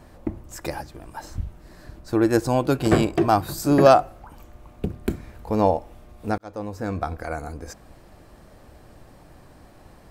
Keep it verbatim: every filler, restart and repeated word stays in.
つけ始めます。それでその時にまあ普通はこの中戸の旋盤からなんです。